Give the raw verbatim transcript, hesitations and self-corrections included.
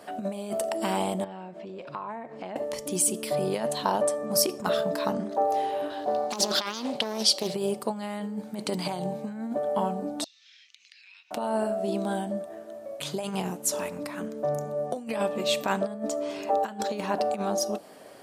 mit einer V R-App, die sie kreiert hat, Musik machen kann. Also rein durch Bewegungen mit den Händen und dem Körper, wie man Klänge erzeugen kann. Unglaublich spannend. André hat immer so